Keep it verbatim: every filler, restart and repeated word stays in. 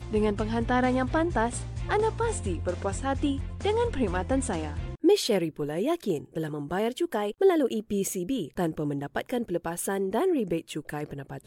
Dengan penghantaran yang pantas, anda pasti berpuas hati dengan perkhidmatan saya. Miss Sherry pula yakin telah membayar cukai melalui P C B tanpa mendapatkan pelepasan dan rebate cukai pendapatan.